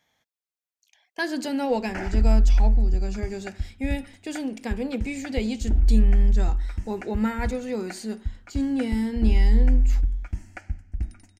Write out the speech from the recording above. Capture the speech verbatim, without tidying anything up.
但是真的，我感觉这个炒股这个事儿，就是因为就是你感觉你必须得一直盯着。我我妈就是有一次，今年年初